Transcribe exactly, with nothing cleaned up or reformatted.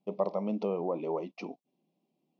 departamento de Gualeguaychú.